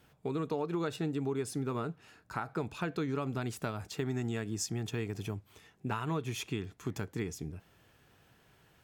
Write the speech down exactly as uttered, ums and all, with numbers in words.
오늘은 또 어디로 가시는지 모르겠습니다만 가끔 팔도 유람 다니시다가 재미있는 이야기 있으면 저에게도 좀 나눠주시길 부탁드리겠습니다.